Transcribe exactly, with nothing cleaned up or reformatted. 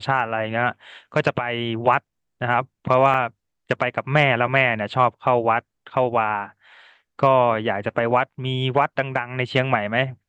ชาติอะไรเงี้ยก็จะไปวัดนะครับ เพราะว่าจะไปกับแม่แล้วแม่เนี่ยชอบเข้าวัดเข้าวาก็อยากจะไปวัดมีวัดดังๆในเชียงใหม่ไหม